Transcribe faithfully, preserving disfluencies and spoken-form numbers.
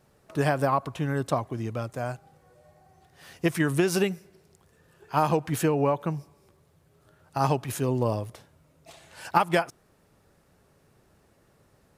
to have the opportunity to talk with you about that. If you're visiting, I hope you feel welcome. I hope you feel loved. I've got